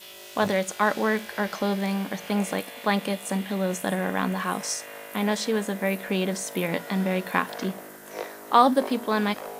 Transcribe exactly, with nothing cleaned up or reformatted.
whether it's artwork or clothing or things like blankets and pillows that are around the house. I know she was a very creative spirit and very crafty. All of the people in my